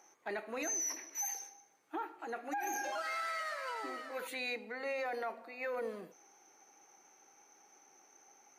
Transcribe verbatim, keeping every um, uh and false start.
Anak mo yun? Ha? Anak mo yun? Wow! Imposible, anak yun.